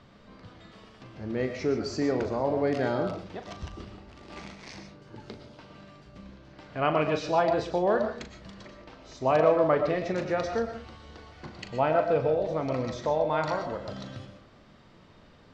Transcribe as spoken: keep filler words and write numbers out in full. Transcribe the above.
And make sure the seal is all the way down. Yep. And I'm going to just slide this forward, slide over my tension adjuster, line up the holes, and I'm going to install my hardware.